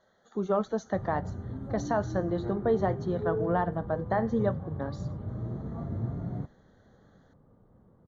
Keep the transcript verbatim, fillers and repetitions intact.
Pujols destacats que s'alcen des d'un paisatge irregular de pantans i llacunes.